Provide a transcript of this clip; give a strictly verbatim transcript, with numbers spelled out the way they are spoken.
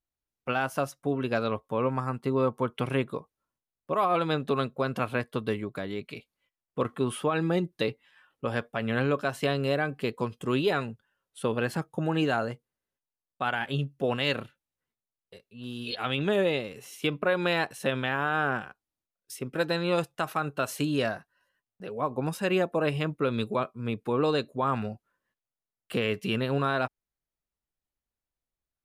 plazas públicas de los pueblos más antiguos de Puerto Rico, probablemente uno encuentra restos de yucayeque, porque usualmente los españoles lo que hacían eran que construían sobre esas comunidades para imponer. Y a mí me siempre me se me ha siempre he tenido esta fantasía de wow, ¿cómo sería, por ejemplo, en mi, mi pueblo de Cuamo, que tiene una de las